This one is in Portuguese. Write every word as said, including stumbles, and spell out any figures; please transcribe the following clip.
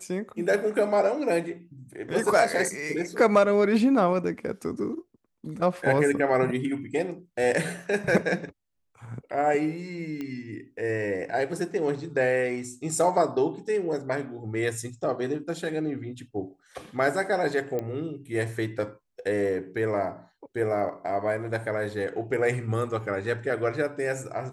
cinco. Ainda com camarão grande. Você vai achar esse preço? Camarão original, daqui é tudo da fossa. É aquele camarão de rio pequeno? É. Aí, é, aí você tem umas de dez. Em Salvador, que tem umas mais gourmet, assim, que talvez deve estar chegando em vinte e pouco. Mas a acarajé comum, que é feita é, pela, pela a Baiana da Acarajé ou pela irmã do acarajé, porque agora já tem as, as